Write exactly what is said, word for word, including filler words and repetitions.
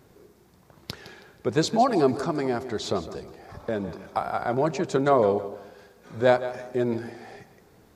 But this morning I'm coming after something, and I, I want you to know that in